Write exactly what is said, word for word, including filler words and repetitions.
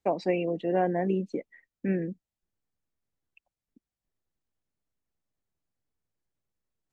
手，所以我觉得能理解。嗯。